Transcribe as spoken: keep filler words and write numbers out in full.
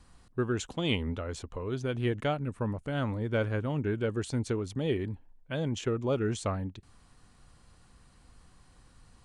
Rivers claimed, I suppose, that he had gotten it from a family that had owned it ever since it was made, and showed letters signed